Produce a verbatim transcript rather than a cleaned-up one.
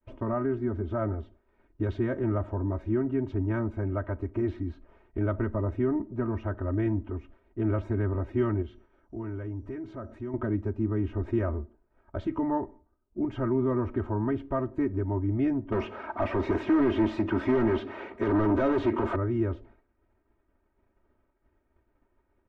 pastorales diocesanas, ya sea en la formación y enseñanza, en la catequesis, en la preparación de los sacramentos, en las celebraciones o en la intensa acción caritativa y social, así como un saludo a los que formáis parte de movimientos, asociaciones, instituciones, hermandades y cofradías